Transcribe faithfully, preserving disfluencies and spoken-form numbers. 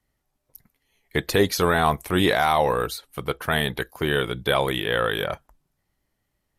It takes around three hours for the train to clear the Delhi area.